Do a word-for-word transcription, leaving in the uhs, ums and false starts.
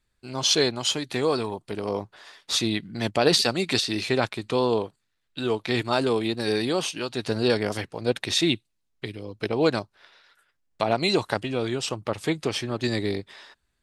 No sé, no soy teólogo, pero si me parece a mí que si dijeras que todo lo que es malo viene de Dios, yo te tendría que responder que sí. Pero, pero bueno, para mí los caminos de Dios son perfectos y uno tiene que